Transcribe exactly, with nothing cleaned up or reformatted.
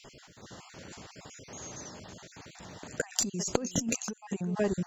Какие источники говорим?